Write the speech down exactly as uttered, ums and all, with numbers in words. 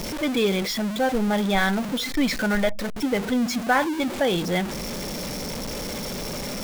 Il Belvedere e il Santuario Mariano costituiscono le attrattive principali del paese.